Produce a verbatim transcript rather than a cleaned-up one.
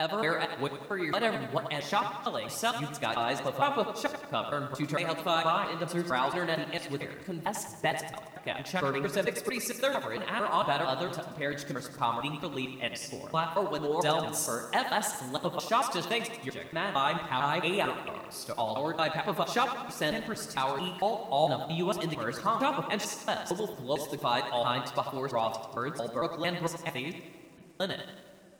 ever wait for your whatever what and shop links so you've got eyes of a shop cover to try out five into search browser and it's with your confess bets okay check thirty percent exclusive server and add on better other page commerce comedy delete and score or with more delves for F S level shops just thanks your check man I'm high A out to all or by pack of shop send per tower equal all of the U S in the first shop and global flows the five all times before draws birds all Brooklyn F A Linen